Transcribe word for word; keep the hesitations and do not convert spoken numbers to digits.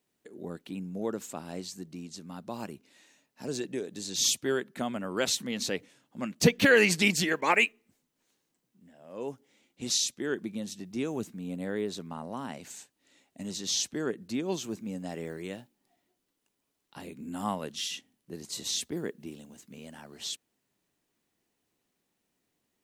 working mortifies the deeds of my body. How does it do it? Does the Spirit come and arrest me and say, I'm going to take care of these deeds of your body? No. His Spirit begins to deal with me in areas of my life. And as His Spirit deals with me in that area, I acknowledge that it's His Spirit dealing with me, and I respect.